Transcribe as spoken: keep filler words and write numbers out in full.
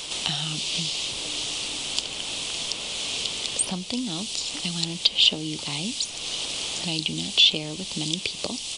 Um, something else I wanted to show you guys that I do not share with many people